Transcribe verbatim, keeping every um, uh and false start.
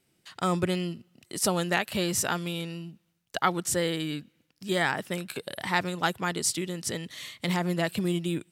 Um, but in so in that case, I mean, I would say, yeah, I think having like-minded students and, and having that community